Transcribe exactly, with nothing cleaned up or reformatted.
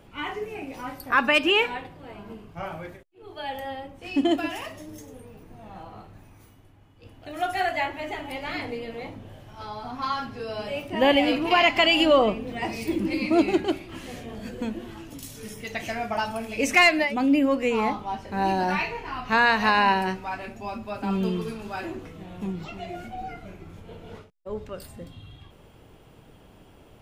आज नहीं आएगी, आज आप बैठिए। तुम लोग का जान पहचान है ना मेरे में? हाँ मुबारक करेगी वो। इसके चक्कर में बड़ा बोल इसका मंगनी हो गई है। हाँ हाँ हाँ मुबारक, बहुत बहुत आप लोगों को भी मुबारक। ऊपर से